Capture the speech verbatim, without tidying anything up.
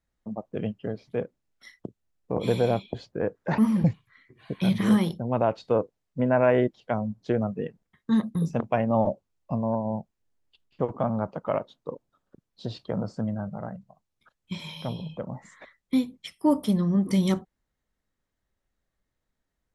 頑張って勉強して、そうレベルアップしてっうん。て感じです。偉い。でもまだちょっと見習い期間中なんで、うんうん。先輩の、あの教官方からちょっと知識を盗みながら今、頑張ってます。えーえ、飛行機の運転やっ